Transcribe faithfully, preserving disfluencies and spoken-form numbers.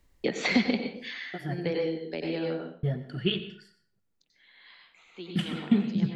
Ya sé, O sea, del periodo. de antojitos. Sí, mi amor, estoy